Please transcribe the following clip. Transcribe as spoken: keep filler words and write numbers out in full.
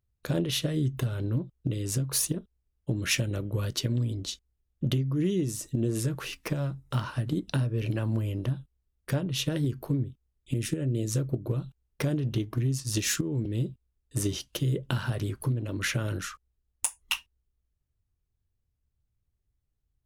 kandi shaaha itaano neeza kusya omushana gwakye mwingi. Degrees niziza kuhika ahari abiri na mwenda kandi shaaha ikumi enjura neeza kugwa kandi degrees zishuume zihike ahari ikumi na mushanju.